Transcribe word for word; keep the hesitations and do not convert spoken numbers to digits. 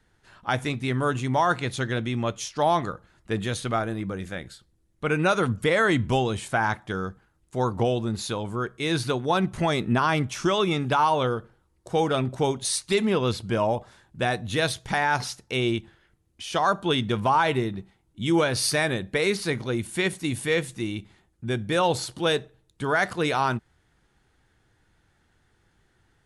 I think the emerging markets are going to be much stronger than just about anybody thinks. But another very bullish factor for gold and silver is the one point nine trillion dollars quote-unquote stimulus bill that just passed a sharply divided U S Senate, basically fifty-fifty. The bill split directly on